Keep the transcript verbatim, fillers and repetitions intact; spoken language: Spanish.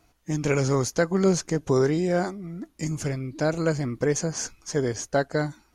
Entre los obstáculos que podrían enfrentar las empresas se destaca